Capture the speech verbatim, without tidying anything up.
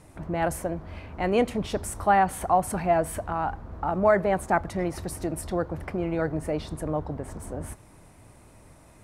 of Madison. And the internships class also has uh, uh, more advanced opportunities for students to work with community organizations and local businesses.